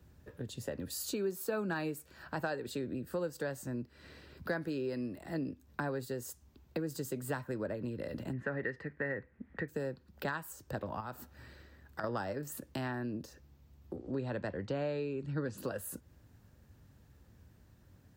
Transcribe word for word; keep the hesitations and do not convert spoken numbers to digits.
what she said. It was, she was so nice. I thought that she would be full of stress and grumpy, and, and I was just, it was just exactly what I needed. And so I just took the, took the gas pedal off our lives, and we had a better day. There was less